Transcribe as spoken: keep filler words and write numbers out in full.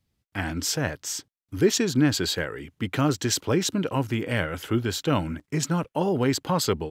and sets. This is necessary because displacement of the air through the stone is not always possible.